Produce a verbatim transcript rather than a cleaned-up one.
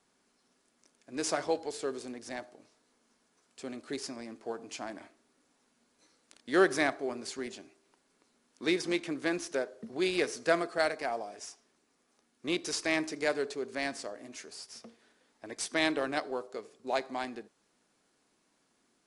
And this, I hope, will serve as an example to an increasingly important China. Your example in this region leaves me convinced that we, as democratic allies, need to stand together to advance our interests and expand our network of like-minded